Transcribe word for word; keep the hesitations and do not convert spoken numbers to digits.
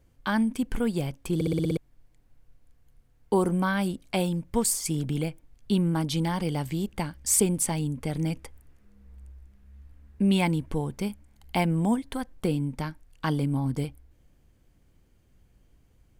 Antiproiettile. Ormai è impossibile immaginare la vita senza internet. Mia nipote è molto attenta alle mode.